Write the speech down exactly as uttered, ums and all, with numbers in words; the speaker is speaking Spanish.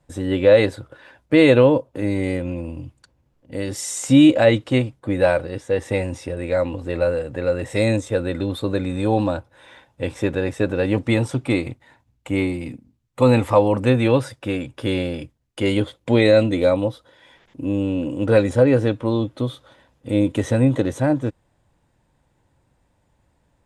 se llegue a eso. Pero em, eh, sí hay que cuidar esa esencia, digamos, de la, de la decencia, del uso del idioma, etcétera, etcétera. Yo pienso que, que con el favor de Dios, que, que, que ellos puedan, digamos, mm, realizar y hacer productos eh, que sean interesantes.